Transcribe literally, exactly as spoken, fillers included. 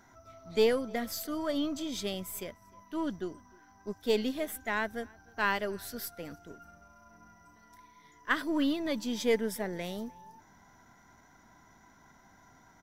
Deu da sua indigência tudo o que lhe restava para o sustento. A ruína de Jerusalém